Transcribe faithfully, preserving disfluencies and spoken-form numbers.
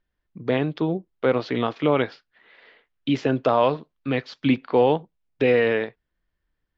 Ventu, pero sin las flores. Y sentados me explicó de